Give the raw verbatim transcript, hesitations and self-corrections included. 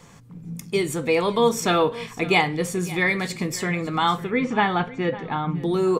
is available. So again, this is very much concerning the mouth. The reason I left it um, blue